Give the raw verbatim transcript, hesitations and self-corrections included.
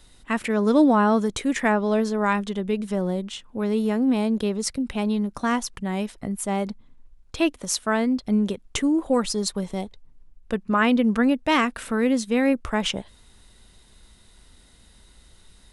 After a little while, the two travelers arrived at a big village, where the young man gave his companion a clasp knife and said, "Take this, friend, and get two horses with it. But mind and bring it back, for it is very precious."